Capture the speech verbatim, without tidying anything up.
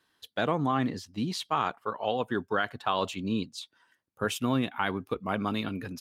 BetOnline is the spot for all of your bracketology needs. Personally, I would put my money on Gonzaga